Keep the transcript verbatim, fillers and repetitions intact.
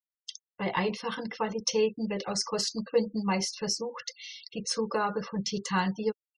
Bei einfachen Qualitäten wird aus Kostengründen meist versucht, die Zugabe von Titandioxid